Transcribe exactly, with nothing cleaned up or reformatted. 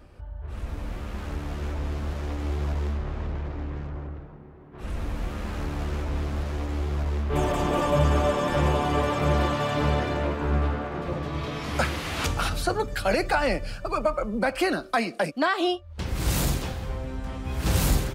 सब लोग खड़े कहाँ हैं? बैठिए ना। आई आई नहीं।